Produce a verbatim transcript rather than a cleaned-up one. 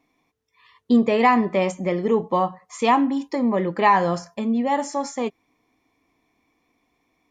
Integrantes del grupo se han visto involucrados en diversos hechos